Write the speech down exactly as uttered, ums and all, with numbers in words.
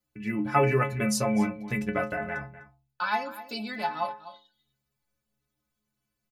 Would you, how would you recommend someone thinking about that now? I figured out